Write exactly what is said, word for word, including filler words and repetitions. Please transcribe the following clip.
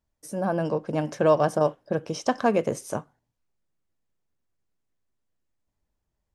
레슨하는 거 그냥 들어가서 그렇게 시작하게 됐어.